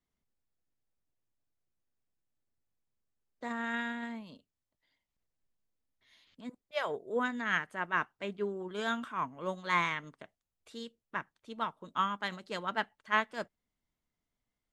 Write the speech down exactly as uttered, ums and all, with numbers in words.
ได้งั้นเดี๋ยวอ้วนอ่ะจะแบบไปดูเรื่องของโรงแรมกับที่แบบที่บอกคุณอ้อไปเมื่อกี้ว่าแบบถ้าเกิด